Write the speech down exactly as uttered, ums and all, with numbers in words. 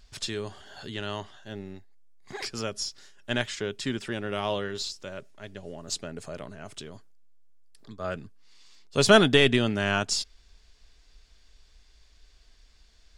to, you know, and because that's an extra two to three hundred dollars that I don't want to spend if I don't have to. But so I spent a day doing that.